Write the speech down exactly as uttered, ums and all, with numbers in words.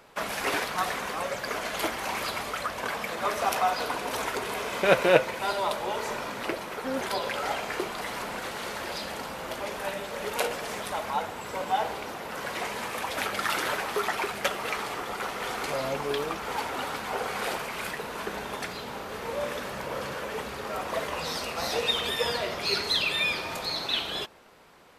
Pegar o sapato aqui, tá numa bolsa, encontrar. Depois a gente também vai esse sapato, sapato. Mas ele fica na